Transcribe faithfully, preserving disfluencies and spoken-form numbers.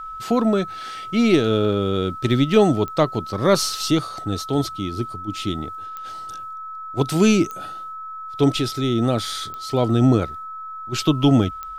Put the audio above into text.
формы и э, переведем вот так вот раз всех на эстонский язык обучения. Вот вы, в том числе и наш славный мэр, вы что думаете?